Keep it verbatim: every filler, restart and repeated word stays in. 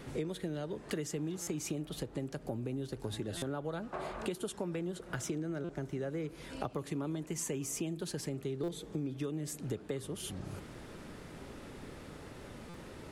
Hemos generado trece mil seiscientos setenta convenios de conciliación laboral, que estos convenios ascienden a la cantidad de aproximadamente seiscientos sesenta y dos millones de pesos.